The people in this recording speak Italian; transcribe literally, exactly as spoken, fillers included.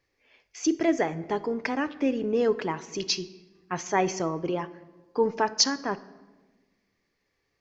Si presenta con caratteri neoclassici, assai sobria, con facciata